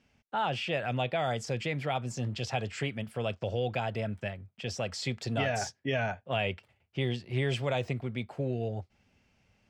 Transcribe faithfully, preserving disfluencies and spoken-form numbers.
ah, shit. I'm like, all right, so James Robinson just had a treatment for like the whole goddamn thing. Just like soup to nuts. Yeah, yeah. Like, here's here's what I think would be cool.